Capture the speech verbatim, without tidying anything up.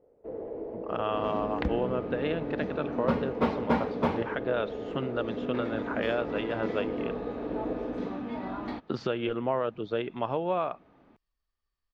آه هو مبدئيًا كده، كده الحوارات ديّة لازم هتحصل، دي حاجة سُنّة من سُنَن الحياة زيّها زي ال زي المرض وزي ما هو